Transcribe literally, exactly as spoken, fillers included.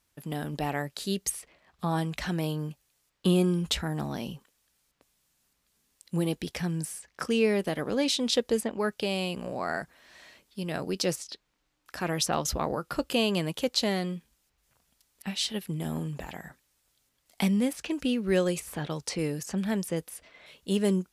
have known better keeps on coming internally. When it becomes clear that a relationship isn't working, or, you know, we just cut ourselves while we're cooking in the kitchen, I should have known better. And this can be really subtle too. Sometimes it's even